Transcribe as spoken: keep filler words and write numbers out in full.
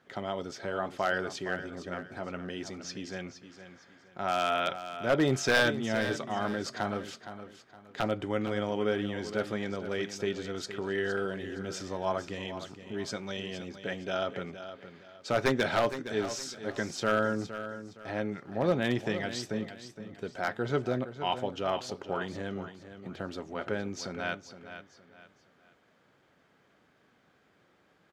come out with his hair on fire this year. I think he's going to have an amazing season. Uh, that being said, you know, his arm is kind of kind of dwindling a little bit. You know, he's definitely in the late stages of his career, and he misses a lot of games recently, and he's banged up. And so I think the health is a concern. And more than anything, I just think the Packers have done an awful job supporting him in terms of weapons, and that